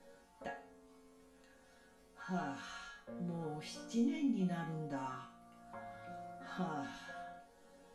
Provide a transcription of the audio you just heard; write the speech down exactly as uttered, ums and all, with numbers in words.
はあ、もうしちねんになるんだ。はあ。